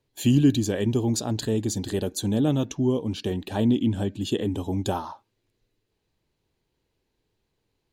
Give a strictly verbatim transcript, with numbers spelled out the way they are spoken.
Viele dieser Änderungsanträge sind redaktioneller Natur und stellen keine inhaltliche Änderung dar.